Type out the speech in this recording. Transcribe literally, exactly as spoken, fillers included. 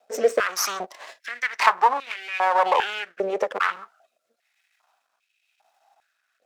لسه عايشين، فأنت بتحبهم والّا والّا إيه دنيتك معاهم؟